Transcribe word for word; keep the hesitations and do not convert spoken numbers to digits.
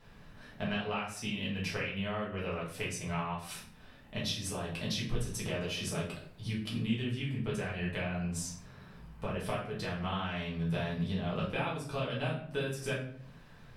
And that last scene in the train yard where they're like facing off, and she's like, and she puts it together. She's like, you can, neither of you can put down your guns, but if I put down mine, then, you know, like that was clever. And that, that's exactly,